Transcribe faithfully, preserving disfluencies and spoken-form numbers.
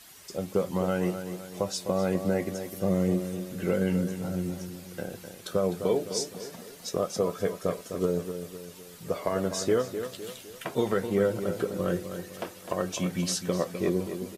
I've got my plus five, negative five ground and uh, twelve volts, so that's all hooked up to the, the harness here. Over here I've got my R G B SCART cable.